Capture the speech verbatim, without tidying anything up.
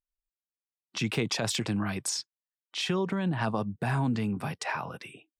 G K Chesterton writes, "Children have abounding vitality.